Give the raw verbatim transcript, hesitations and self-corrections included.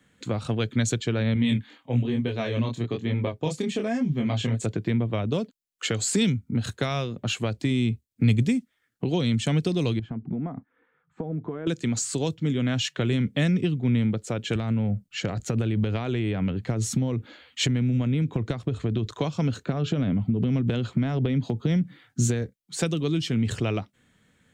והחברי כנסת של הימין אומרים ברעיונות וכותבים בפוסטים שלהם, ומה שמצטטים בוועדות. כשעושים מחקר השוואתי נגדי, רואים שהמתודולוגיה שם פגומה. פורום קהלת עם עשרות מיליוני השקלים, אין ארגונים בצד שלנו, שהצד הליברלי, המרכז שמאל, שממומנים כל כך בכבדות. כוח המחקר שלהם, אנחנו מדברים על בערך מאה וארבעים חוקרים, זה סדר גודל של מכללה.